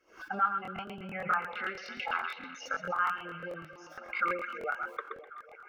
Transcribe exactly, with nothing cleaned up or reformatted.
among the many nearby tourist attractions are lying woods of Caruthua.